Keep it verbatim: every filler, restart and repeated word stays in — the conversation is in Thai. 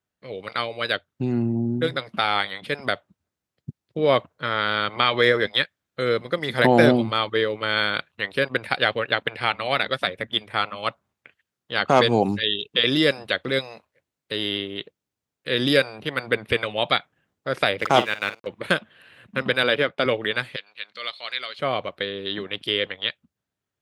โอ้โหมันเอามาจากอืเรื่องมต่างๆอย่างเช่นแบบพวกอ่ามาเวลอย่างเงี้ยเออมันก็มีคาแรอ๋อคเตอร์ของมาเวลมาอย่างเช่นเป็นทาอยากอยากเป็นธานอสอ่ะก็ใส่สกินธานอสอยากเป็นครับผมไอเอเลี่ยนจากเรื่องไอเอเลี่ยนที่มันเป็นเซโนมอร์ฟอ่ะก็ใส่สกินอันครับนั้นผมว่ามันเป็นอะไรที่แบบตลกดีนะเห็นเห็นตัวละครที่เราชอบแบบไปอยู่ในเกมอย่างเงี้ย